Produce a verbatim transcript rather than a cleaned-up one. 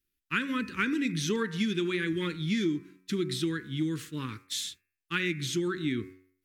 I want, I'm going to exhort you the way I want you to exhort your flocks. I exhort you.